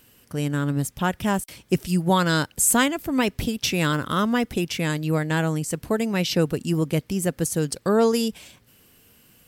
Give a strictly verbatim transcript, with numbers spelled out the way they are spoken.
Anonymous podcast. If you want to sign up for my Patreon, on my Patreon, you are not only supporting my show, but you will get these episodes early